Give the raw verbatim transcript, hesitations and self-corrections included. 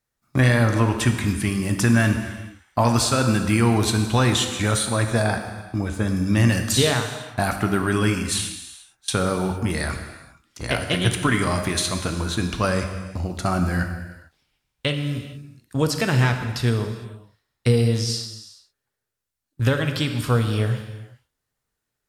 Yeah, a little too convenient. And then all of a sudden the deal was in place just like that within minutes yeah. after the release. So, yeah. Yeah, I think it's pretty obvious something was in play the whole time there. And what's going to happen, too, is they're going to keep him for a year.